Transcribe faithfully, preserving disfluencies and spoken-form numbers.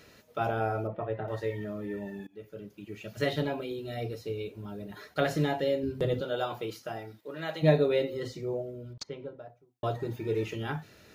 para mapakita ko sa inyo yung different features niya. Pasensya na maingay kasi umaga na. Kalasin natin, ganito na lang FaceTime. Una natin gagawin is yung single bathroom mod configuration niya.